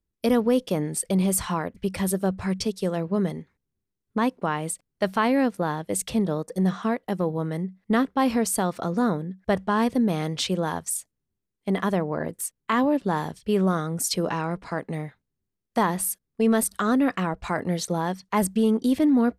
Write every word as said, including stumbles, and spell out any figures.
It awakens in his heart because of a particular woman. Likewise, the fire of love is kindled in the heart of a woman not by herself alone, but by the man she loves. In other words, our love belongs to our partner. Thus, we must honor our partner's love as being even more